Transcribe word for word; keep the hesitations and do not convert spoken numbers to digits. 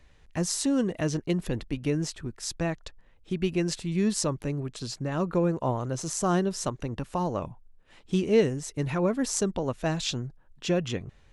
As soon as an infant begins to expect, he begins to use something which is now going on as a sign of something to follow. He is, in however simple a fashion, judging.